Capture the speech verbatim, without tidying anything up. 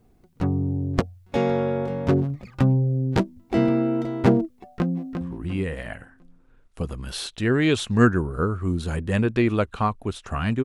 Gruyere. For the mysterious murderer whose identity Lecoq was trying to